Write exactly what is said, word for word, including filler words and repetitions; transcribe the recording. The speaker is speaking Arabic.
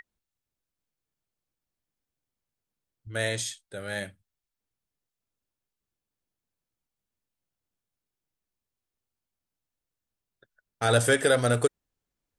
ماشي تمام. على فكرة ما انا كنت